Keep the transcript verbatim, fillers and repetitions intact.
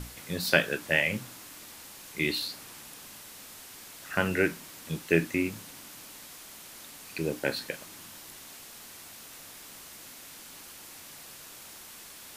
inside the tank is one hundred thirty kilopascal.